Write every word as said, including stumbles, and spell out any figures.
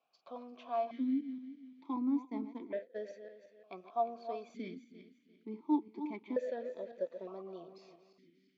Tung Chye Hong, Thomas Stamford Raffles, and Hon Sui Sen. We hope to capture some of the common names.